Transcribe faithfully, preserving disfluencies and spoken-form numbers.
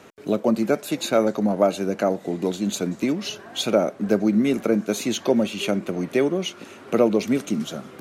La quantitat fixada com a base de càlcul dels incentius serà de vuit mil trenta-sis coma seixanta-vuit euros per al dos mil quinze.